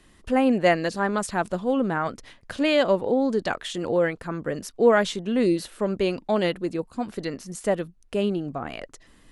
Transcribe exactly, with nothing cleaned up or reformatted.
Plain then that I must have the whole amount, clear of all deduction or encumbrance, or I should lose from being honoured with your confidence instead of gaining by it.